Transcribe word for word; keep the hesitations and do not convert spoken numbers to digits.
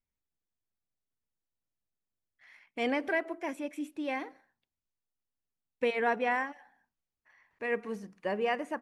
En otra época sí existía, pero había, pero pues había desaparecido